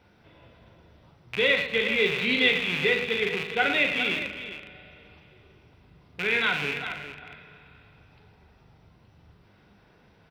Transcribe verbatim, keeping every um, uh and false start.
देश के लिए जीने की, देश के लिए कुछ करने की प्रेरणा देता है।